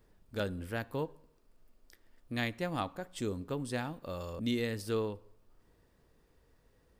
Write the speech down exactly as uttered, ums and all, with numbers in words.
gần Rakov. Ngài theo học các trường công giáo ở Niezo.